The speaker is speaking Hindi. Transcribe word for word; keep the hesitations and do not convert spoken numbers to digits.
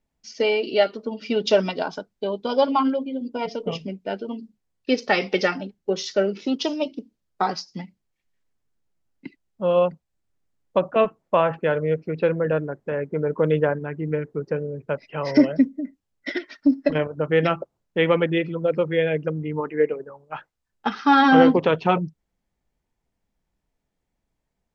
से या तो तुम फ्यूचर में जा सकते हो। तो अगर मान लो कि तुमको ऐसा हाँ। कुछ मिलता है तो तुम किस टाइप पे जाने की कोशिश करोगे, फ्यूचर में कि पास्ट में? अ, पक्का पास्ट यार, मुझे फ्यूचर में डर लगता है कि मेरे को नहीं जानना कि मेरे फ्यूचर में मेरे साथ क्या हुआ है। मैं मतलब फिर ना, एक बार मैं देख लूंगा तो फिर एकदम डिमोटिवेट हो जाऊंगा। अगर हाँ। कुछ अच्छा